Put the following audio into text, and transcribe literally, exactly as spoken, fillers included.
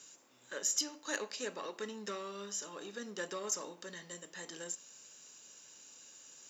uh, still quite okay about opening doors, or even the doors are open and then the peddlers